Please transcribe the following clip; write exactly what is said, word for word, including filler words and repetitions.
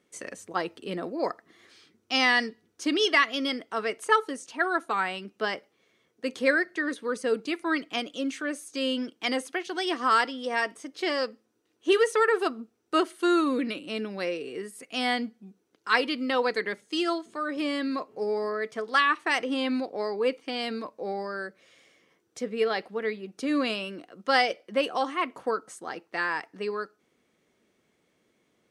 basis, like in a war. And to me, that in and of itself is terrifying, but the characters were so different and interesting, and especially Hadi had such a... He was sort of a buffoon in ways, and I didn't know whether to feel for him, or to laugh at him, or with him, or to be like, what are you doing? But they all had quirks like that. They were